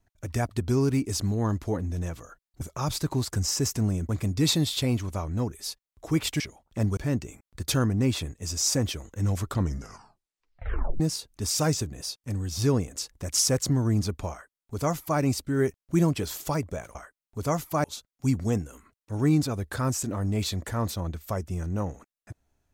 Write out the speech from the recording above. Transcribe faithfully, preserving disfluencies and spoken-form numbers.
adaptability is more important than ever. With obstacles consistently and when conditions change without notice, quick strategy and with pending, determination is essential in overcoming them. Decisiveness, and resilience that sets Marines apart. With our fighting spirit, we don't just fight battles. With our fights, we win them. Marines are the constant our nation counts on to fight the unknown.